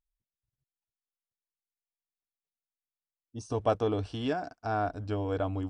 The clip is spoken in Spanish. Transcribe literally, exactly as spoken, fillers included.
Histopatología, ah, yo era muy